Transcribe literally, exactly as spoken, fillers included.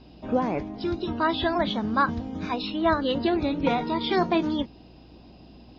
Quiet， 究竟发生了什么？还需要研究人员将设备密